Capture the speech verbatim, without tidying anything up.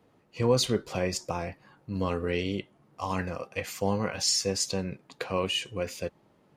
He was replaced by Murray Arnold, a former assistant coach with the team.